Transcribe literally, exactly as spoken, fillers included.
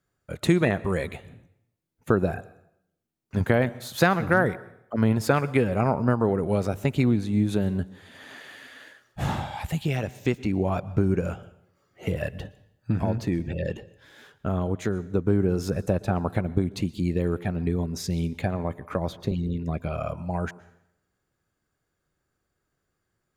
a tube amp rig for that. Okay, sounded great. I mean, it sounded good. I don't remember what it was. I think he was using, I think he had a fifty watt Buddha head, mm-hmm. all tube head, uh, which are the Buddhas at that time were kind of boutique-y. They were kind of new on the scene, kind of like a cross between like a Marshall